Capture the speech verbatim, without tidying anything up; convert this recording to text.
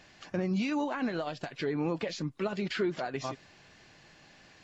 And then you will analyse that dream and we'll get some bloody truth out of this. I